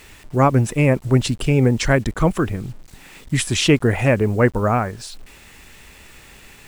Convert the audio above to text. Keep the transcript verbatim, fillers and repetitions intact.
Robin's aunt, when she came and tried to comfort him, used to shake her head and wipe her eyes.